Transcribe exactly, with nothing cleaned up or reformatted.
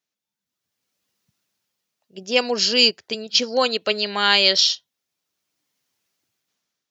где мужик ты ничего не понимаешь